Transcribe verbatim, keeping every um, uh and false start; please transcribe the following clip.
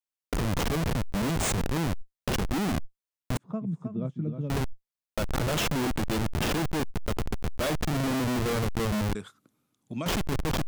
נבחר בסדרה של הגרלות. בהתחלה שמואל בגן בשבט, בית ממנו נראה אותו המלך, ומה שפותח את